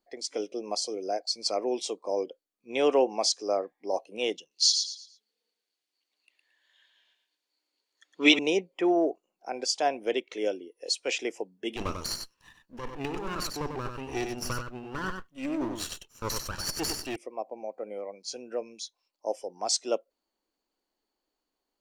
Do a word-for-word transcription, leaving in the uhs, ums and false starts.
skeletal muscle relaxants are also called neuromuscular blocking agents. We need to understand very clearly, especially for beginners, that neuromuscular blocking agents are not used for spasticity from upper motor neuron syndromes or for muscular